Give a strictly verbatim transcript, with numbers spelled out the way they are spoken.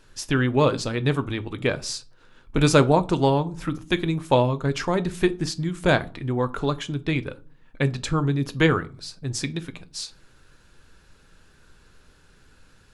His theory was I had never been able to guess. But as I walked along through the thickening fog, I tried to fit this new fact into our collection of data and determine its bearings and significance.